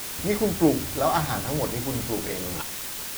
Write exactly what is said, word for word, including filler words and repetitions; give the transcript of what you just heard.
นี่คุณปลูกแล้วอาหารทั้งหมดนี่คุณปลูกเอง